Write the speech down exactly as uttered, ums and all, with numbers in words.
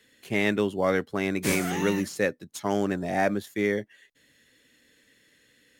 candles while they're playing the game to really set the tone and the atmosphere.